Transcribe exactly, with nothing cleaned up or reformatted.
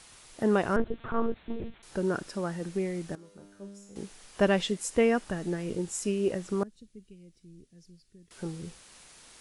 and my aunt had promised me, though not till I had wearied them of my coaxing, that I should stay up that night and see as much of the gaiety as was good for me.